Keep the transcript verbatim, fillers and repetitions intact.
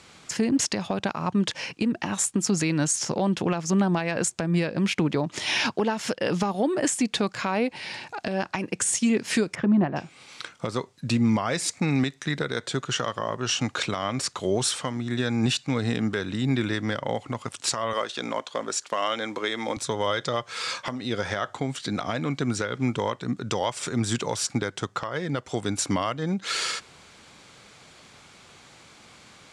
Films, der heute Abend im Ersten zu sehen ist. Und Olaf Sundermeier ist bei mir im Studio. Olaf, warum ist die Türkei äh, ein Exil für Kriminelle? Also die meisten Mitglieder der türkisch-arabischen Clans, Großfamilien, nicht nur hier in Berlin, die leben ja auch noch zahlreich in Nordrhein-Westfalen, in Bremen und so weiter, haben ihre Herkunft in ein und demselben dort im Dorf im Südosten der Türkei, in der Provinz Mardin.